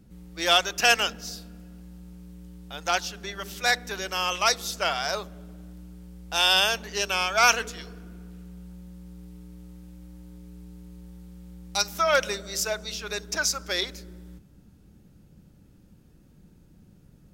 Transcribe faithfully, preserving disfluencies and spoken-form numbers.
We are the tenants. And that should be reflected in our lifestyle and in our attitude. And thirdly, we said we should anticipate